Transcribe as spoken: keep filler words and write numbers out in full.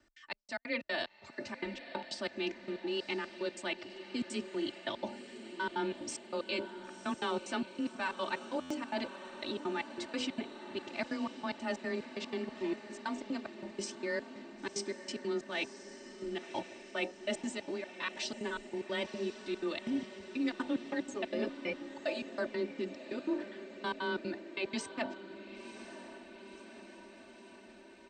I started a part-time job just like making money, and I was like physically ill. Um, so it, I don't know, something about, I always had, you know, my intuition. I think everyone always has their intuition. Something about this year, my spirit team was like, no, like this is it. We are actually not letting you do anything other than what you are meant to do. Um, I just kept